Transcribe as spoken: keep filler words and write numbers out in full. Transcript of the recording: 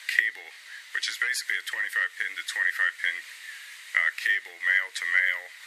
cable, which is basically a twenty-five pin to twenty-five pin uh, cable, male to male.